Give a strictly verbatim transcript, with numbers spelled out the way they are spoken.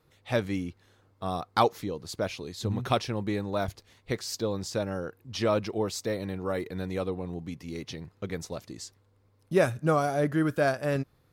heavy uh, outfield, especially. So mm-hmm. McCutcheon will be in left, Hicks still in center, Judge or Stanton in right, and then the other one will be DHing against lefties. Yeah, no, I agree with that. And